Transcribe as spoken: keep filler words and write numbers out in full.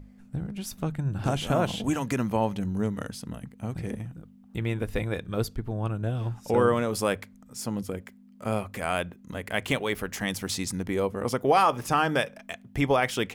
They were just fucking hush like, hush. Oh, we don't get involved in rumors. I'm like, okay. You mean the thing that most people want to know? So. Or when it was like, someone's like, oh God, like I can't wait for transfer season to be over. I was like, wow, the time that people actually